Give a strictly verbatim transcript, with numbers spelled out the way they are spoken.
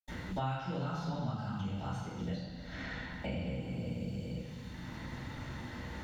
Baki olan son makam diye bahsedilir. Ee,